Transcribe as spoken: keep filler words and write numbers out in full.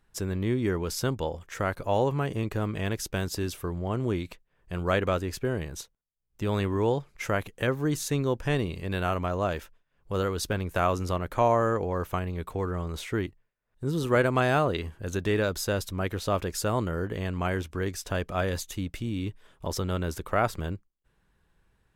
in the new year was simple: track all of my income and expenses for one week and write about the experience. The only rule: track every single penny in and out of my life, whether it was spending thousands on a car or finding a quarter on the street. And this was right up my alley as a data-obsessed Microsoft Excel nerd and Myers-Briggs type I S T P, also known as the Craftsman.